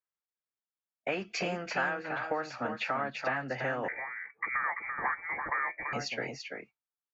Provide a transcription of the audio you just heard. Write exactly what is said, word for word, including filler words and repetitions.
Eighteen thousand horsemen charged down the hill. History.